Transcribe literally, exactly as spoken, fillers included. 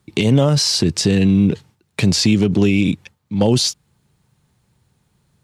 in us. It's in conceivably most